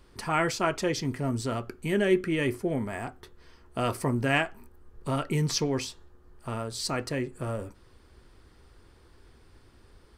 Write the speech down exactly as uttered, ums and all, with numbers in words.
entire citation comes up in A P A format uh, from that uh, in-source uh, citation uh,